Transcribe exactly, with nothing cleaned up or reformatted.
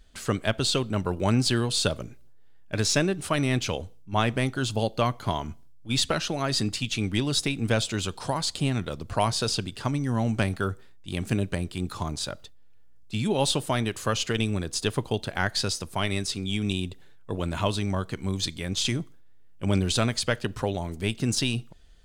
from episode number one oh seven. At Ascendant Financial, my bankers vault dot com, we specialize in teaching real estate investors across Canada the process of becoming your own banker, the infinite banking concept. Do you also find it frustrating when it's difficult to access the financing you need, or when the housing market moves against you, and when there's unexpected prolonged vacancy,